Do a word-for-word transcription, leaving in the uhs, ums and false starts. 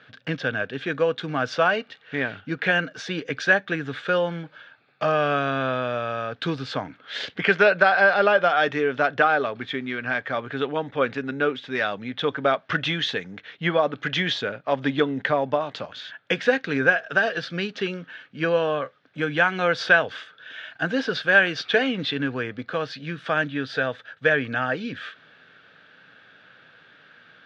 internet. If you go to my site, yeah. you can see exactly the film uh, to the song. Because that, that I like that idea of that dialogue between you and her, Carl, because at one point in the notes to the album, you talk about producing. You are the producer of the young Karl Bartos. Exactly. That That is meeting your your younger self. And this is very strange in a way, because you find yourself very naive.